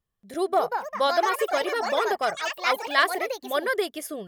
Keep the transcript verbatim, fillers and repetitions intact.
ଧ୍ରୁବ, ବଦମାସି କରିବା ବନ୍ଦ କର ଆଉ କ୍ଲାସ୍‌ରେ ମନ ଦେଇକି ଶୁଣ୍।